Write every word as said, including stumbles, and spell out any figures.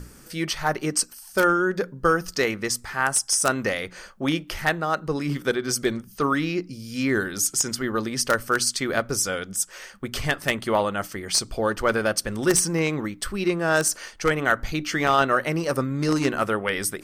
Refuge had its third birthday this past Sunday. We cannot believe that it has been three years since we released our first two episodes. We can't thank you all enough for your support, whether that's been listening, retweeting us, joining our Patreon, or any of a million other ways that